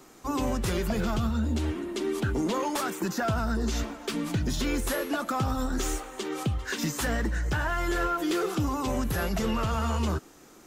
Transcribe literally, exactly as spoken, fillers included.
Who gave me heart? Whoa, what's the charge? She said no cause. She said I love you. Thank you, mama.